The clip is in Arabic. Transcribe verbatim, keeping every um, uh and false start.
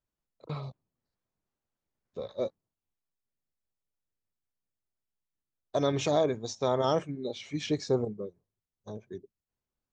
انا مش عارف، بس انا عارف ان في شريك سبعة باين. عارف ايه ده؟